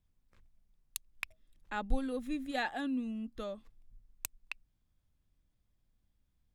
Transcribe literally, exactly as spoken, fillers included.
Abolo vivia enu ngtɔ.